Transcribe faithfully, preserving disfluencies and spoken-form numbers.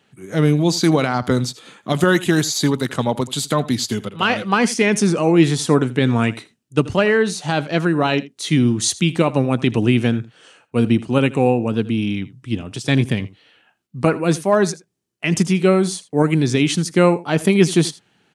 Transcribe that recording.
I mean, we'll see what happens. I'm very curious to see what they come up with. Just don't be stupid about my, it. My stance has always just sort of been like, the players have every right to speak up on what they believe in, whether it be political, whether it be, you know, just anything. But as far as entity goes, organizations go, I think it's just